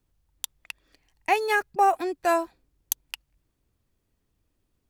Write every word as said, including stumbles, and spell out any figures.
Enya kpɔ ŋutɔ.